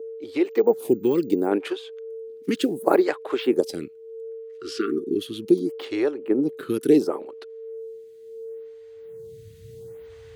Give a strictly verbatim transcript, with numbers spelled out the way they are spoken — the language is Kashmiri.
ییٚلہِ تہِ بہٕ فُٹ بال گِنٛدان چھُس مےٚ چھِ واریاہ خوشی گژھان زن اوسُس بہٕ یہِ کھیل گِنٛدنہٕ خٲطرَے زامُت